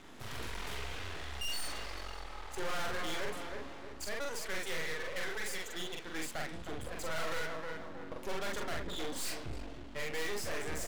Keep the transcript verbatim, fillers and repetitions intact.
So I wrote, so I know this crazy idea, everybody seems to be into these packing tools, and so I wrote a whole bunch of packing tools in various sizes,